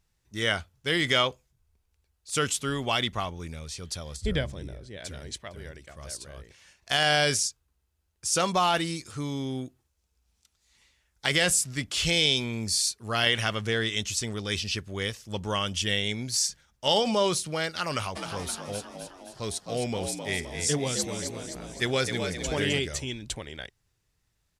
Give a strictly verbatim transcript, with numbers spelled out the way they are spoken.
Yeah, there you go. Search through. Whitey probably knows. He'll tell us. He definitely the, knows. Yeah, no, he's probably already got that ready. As somebody who, I guess the Kings, right, have a very interesting relationship with LeBron James. Almost went, I don't know how close, close, close almost is. It was. It was. It was. It was twenty eighteen and twenty nineteen.